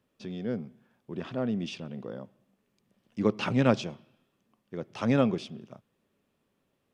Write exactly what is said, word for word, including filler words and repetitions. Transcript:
증인은 우리 하나님이시라는 거예요. 이거 당연하죠. 이거 당연한 것입니다.